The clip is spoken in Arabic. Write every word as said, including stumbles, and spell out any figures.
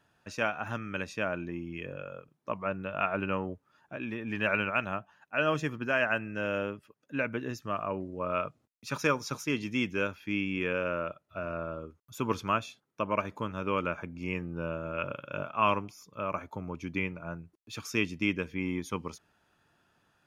اشياء اهم الاشياء اللي طبعا اعلنوا اللي نعلنوا عنها. انا اول شيء في البدايه عن لعبه اسمها او شخصيه شخصيه جديده في سوبر سماش. طبعا راح يكون هذول حقين ارمز راح يكون موجودين عن شخصيه جديده في سوبر سماش.